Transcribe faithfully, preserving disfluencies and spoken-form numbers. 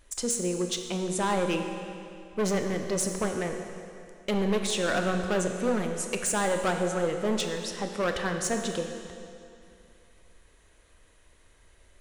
which anxiety, resentment, disappointment, and the mixture of unpleasant feelings excited by his late adventures had for a time subjugated.